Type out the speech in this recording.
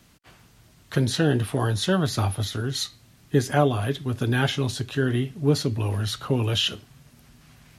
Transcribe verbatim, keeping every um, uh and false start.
Concerned Foreign Service Officers is allied with the National Security Whistleblowers Coalition.